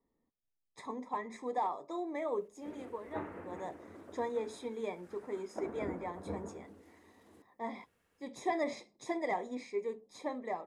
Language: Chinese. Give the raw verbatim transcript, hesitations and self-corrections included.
成团出道都没有经历过任何的专业训练，就可以随便的这样圈钱，哎，就圈的是圈得了一时，就圈不了